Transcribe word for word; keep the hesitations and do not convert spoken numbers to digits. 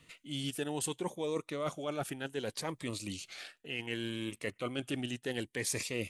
Y tenemos otro jugador que va a jugar la final de la Champions League, en el que actualmente milita en el P S G.